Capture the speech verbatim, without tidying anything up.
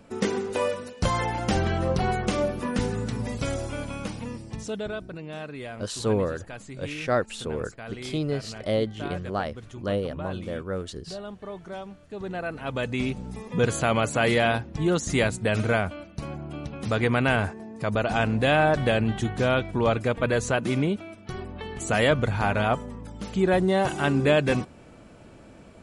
A sword, a sharp sword, the keenest edge in life lay among their roses. Dalam program Kebenaran Abadi bersama saya Yosias Dandra. Bagaimana kabar Anda dan juga keluarga pada saat ini? Saya berharap kiranya Anda dan